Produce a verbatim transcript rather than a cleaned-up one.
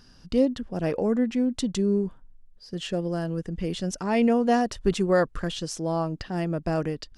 Did what I ordered you to do, said Chauvelin with impatience. I know that, but you were a precious long time about it.